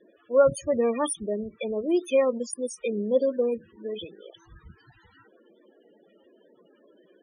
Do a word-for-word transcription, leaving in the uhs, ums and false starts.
works with her husband in a retail business in Middleburg, Virginia.